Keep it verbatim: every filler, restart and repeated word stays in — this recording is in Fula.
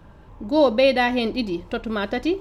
goho ɓeyda hen ɗiɗi tottuma tati